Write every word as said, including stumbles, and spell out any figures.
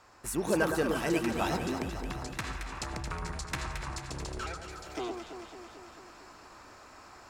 Suche nach dem heiligen Wald?